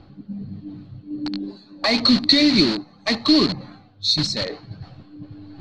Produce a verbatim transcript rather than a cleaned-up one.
I could tell you, I could, she said.